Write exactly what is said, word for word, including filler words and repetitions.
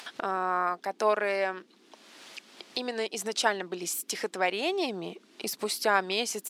которые именно изначально были стихотворениями, и спустя месяц